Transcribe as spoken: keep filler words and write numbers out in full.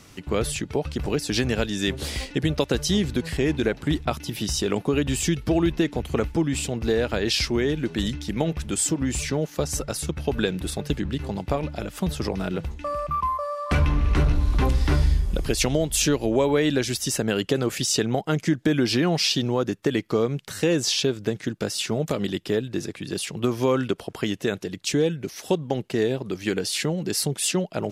C'est quoi ce support qui pourrait se généraliser? Et puis une tentative de créer de la pluie artificielle. En Corée du Sud, pour lutter contre la pollution de l'air, a échoué. Le pays qui manque de solutions face à ce problème de santé publique. On en parle à la fin de ce journal. La pression monte sur Huawei. La justice américaine a officiellement inculpé le géant chinois des télécoms. treize chefs d'inculpation, parmi lesquels des accusations de vol, de propriété intellectuelle, de fraude bancaire, de violation, des sanctions allant